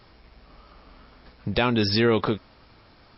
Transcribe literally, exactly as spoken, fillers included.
Down to zero cook.